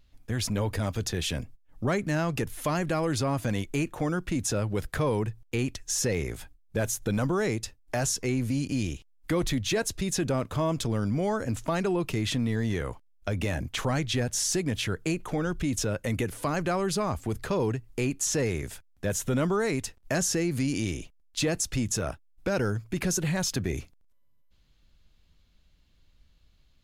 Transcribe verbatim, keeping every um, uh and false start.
There's no competition. Right now, get five dollars off any eight-corner pizza with code eight save. That's the number eight, S A V E. Go to jets pizza dot com to learn more and find a location near you. Again, try Jet's signature eight-corner pizza and get five dollars off with code eight save. That's the number eight, S A V E. Jet's Pizza. Better because it has to be.